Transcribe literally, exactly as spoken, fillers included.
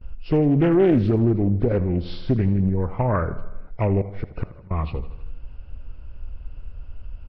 So there is a little devil sitting in your heart, Alok Shakamazo.